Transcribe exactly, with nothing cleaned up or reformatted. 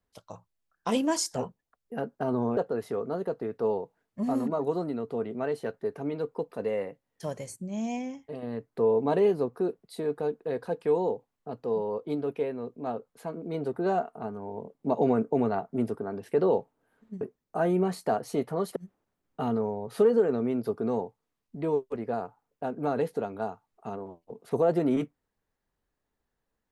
たか。ありました？いや、あの、だったですよ。なぜかというと、あの、うん。まあ、ご存知の通り、マレーシアって多民族国家で、そうですね。えーっと、マレー族、中華、えー華僑、あと、インド系の、まあ、三民族が、あの、まあ、主、主な民族なんですけど、うん。会いましたし、楽しかった。あの、それぞれの民族の料理が、あ、まあ、レストランが、あの、そこら中にいっ